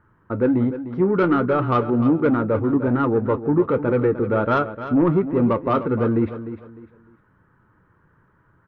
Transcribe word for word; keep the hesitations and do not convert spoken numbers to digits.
ಅದಲ್ಲಿ ಕಿವುಡನಾದ ಹಾಗೂ ಮೂಗನಾದ ಹುಡುಗನ ಒಬ್ಬ ಕುಡುಕ ತರಬೇತುದಾರ ಮೋಹಿತ್ ಎಂಬ ಪಾತ್ರದಲ್ಲಿ